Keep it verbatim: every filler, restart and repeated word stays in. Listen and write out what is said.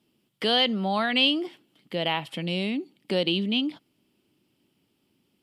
Good morning, good afternoon, good evening.